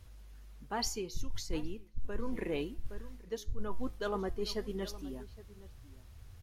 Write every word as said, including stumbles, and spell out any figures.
Va ser succeït per un rei desconegut de la mateixa dinastia.